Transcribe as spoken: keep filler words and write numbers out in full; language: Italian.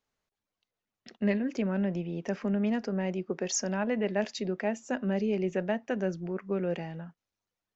Nell'ultimo anno di vita fu nominato medico personale dell'arciduchessa Maria Elisabetta d'Asburgo-Lorena.